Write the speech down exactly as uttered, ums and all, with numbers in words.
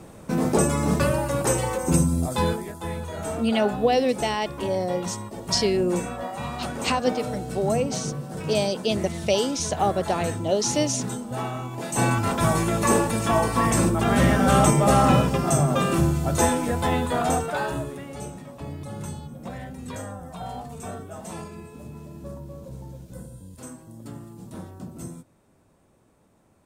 You know, whether that is to have a different voice in, in the face of a diagnosis.